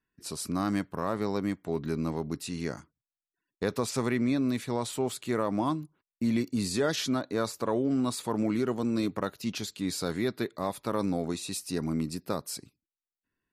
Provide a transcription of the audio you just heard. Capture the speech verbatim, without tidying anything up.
с нами правилами подлинного бытия. Это современный философский роман или изящно и остроумно сформулированные практические советы автора новой системы медитаций?